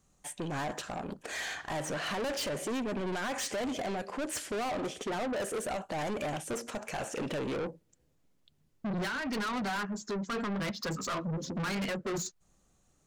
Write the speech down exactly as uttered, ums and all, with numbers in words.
Mal trauen. Also hallo Jessie, wenn du magst, stell dich einmal kurz vor und ich glaube, es ist auch dein erstes Podcast-Interview. Ja, genau, da hast du vollkommen recht. Das ist auch mein erstes